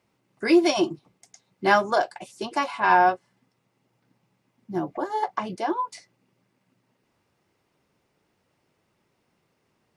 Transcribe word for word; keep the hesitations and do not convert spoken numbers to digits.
Breathing. Now look, I think I have, no, what? I don't?